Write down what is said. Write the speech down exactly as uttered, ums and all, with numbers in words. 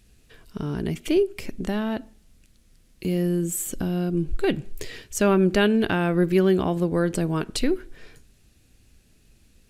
Uh, and I think that is um, good. So I'm done uh, revealing all the words I want to.